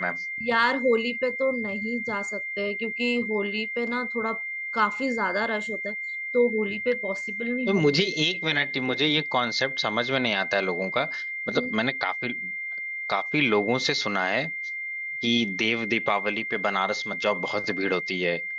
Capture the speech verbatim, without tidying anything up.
Ma'am. यार होली पे तो नहीं जा सकते क्योंकि होली पे ना थोड़ा काफी ज्यादा रश होता है, तो होली पे पॉसिबल नहीं तो हो। मुझे एक मिनट, मुझे ये कॉन्सेप्ट समझ में नहीं आता है लोगों का। मतलब हम्म। मैंने काफी काफी लोगों से सुना है कि देव दीपावली पे बनारस मत जाओ, बहुत भीड़ होती है।